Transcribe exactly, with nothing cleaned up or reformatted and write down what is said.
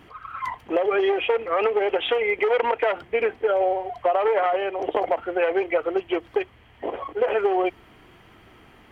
laba iyo shan cunug ee dhashay gabar markaas diris oo qaraabay ahaayeen oo soo martay habeenkaas la joogtay lixda way